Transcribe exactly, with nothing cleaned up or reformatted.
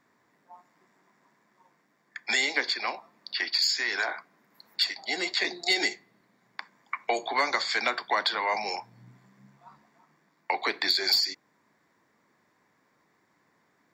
naye nga kino kyekiseera kyennyini kyennyini okuba nga ffenna tukwatira wamu okweddiza ensi